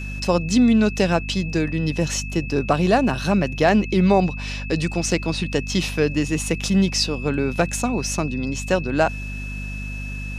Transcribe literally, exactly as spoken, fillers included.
d'immunothérapie de l'université de Bar-Ilan à Ramat Gan et membre du conseil consultatif des essais cliniques sur le vaccin au sein du ministère de la